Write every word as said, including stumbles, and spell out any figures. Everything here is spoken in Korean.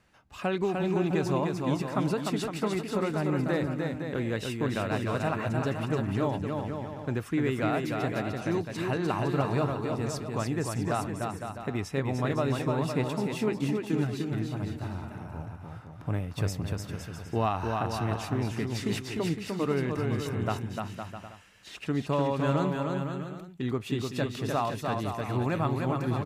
팔구공구님께서 이직하면서 칠십 킬로미터를 다니는데 여기가 시골이라 라디오가 잘 안 잡히더군요. 그런데 프리웨이가 직전까지 쭉 잘 나오더라고요. 이제 습관이 됐습니다. 태비 새해 복 많이 받으시고 새해 청취율 일 등 하시길 바랍니다. 보내주셨습니다. 와, 아침에 출근길 칠십 킬로미터를 다니신다. 칠십 킬로미터면은 일곱 시에 시작해서 아홉 시까지 대부분의 방송을 들으셨